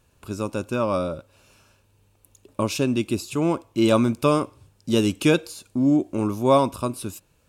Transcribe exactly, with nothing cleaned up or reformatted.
Le présentateur euh, enchaîne des questions et en même temps, il y a des cuts où on le voit en train de se faire